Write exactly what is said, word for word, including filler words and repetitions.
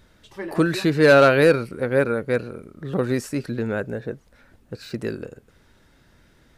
كل شيء فيها راه غير غير غير لوجيستيك اللي ما عندناش. هادشي ديال